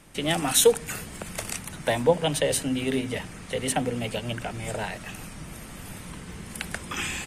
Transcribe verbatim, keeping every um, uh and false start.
Ini masuk ke tembok dan saya sendiri ya. Jadi sambil megangin kamera ya.